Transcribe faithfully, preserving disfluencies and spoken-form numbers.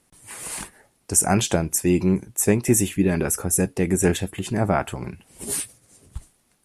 Des Anstands wegen zwängt sie sich wieder in das Korsett der gesellschaftlichen Erwartungen.